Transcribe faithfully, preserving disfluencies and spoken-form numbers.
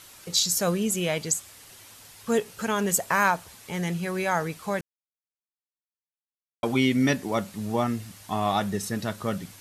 it's just so easy. I just put put on this app, and then here we are recording. We met what one uh, at the center called